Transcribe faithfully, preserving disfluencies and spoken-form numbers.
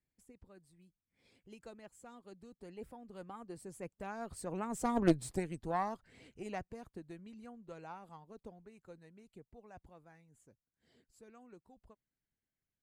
ces produits. Les commerçants redoutent l'effondrement de ce secteur sur l'ensemble du territoire et la perte de millions de dollars en retombées économiques pour la province. Selon le copropriétaire